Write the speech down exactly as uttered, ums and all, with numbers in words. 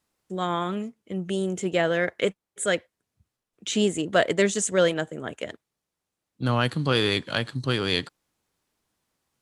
long and being together. It's like cheesy, but there's just really nothing like it. No, I completely, I completely agree.